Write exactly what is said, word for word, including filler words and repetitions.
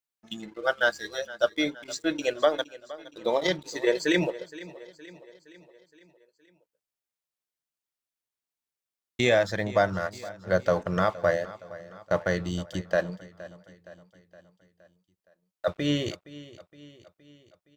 dingin banget A C-nya, tapi bis itu dingin banget. Untungnya disediain selimut. Iya, sering panas. Nggak tahu kenapa ya, sampai di kita nih. Tapi